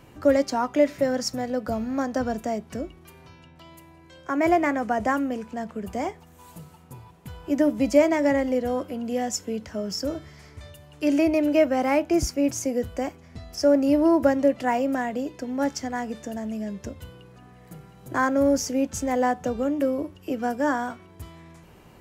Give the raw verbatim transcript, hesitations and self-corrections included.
ಕೂಡ chocolate flavour smell gum ಅಂತ ಬರ್ತಾ ಇತ್ತು. ಆಮೇಲೆ ನಾನು ಬಾದಾಮ್ ಮಿಲ್ಕ್ನ ಕುಡಿದೆ. ಇದು ವಿಜಯನಗರಲ್ಲಿರೋ ಇಂಡಿಯಾ ಸ್ವೀಟ್ ಹೌಸು. ಇಲ್ಲಿ ನಿಮಗೆ ವೆರೈಟಿ ಸ್ವೀಟ್ ಸಿಗುತ್ತೆ. ಸೊ ನೀವು ಬಂದು ಟ್ರೈ ಮಾಡಿ, ತುಂಬ ಚೆನ್ನಾಗಿತ್ತು ನನಗಂತೂ. ನಾನು ಸ್ವೀಟ್ಸ್ನೆಲ್ಲ ತಗೊಂಡು ಇವಾಗ